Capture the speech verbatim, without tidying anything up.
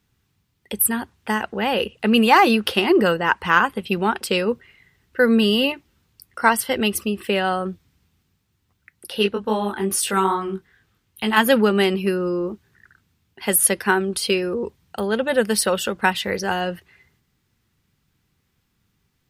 it's not that way. I mean, yeah, you can go that path if you want to. For me, CrossFit makes me feel capable and strong. And as a woman who has succumbed to a little bit of the social pressures of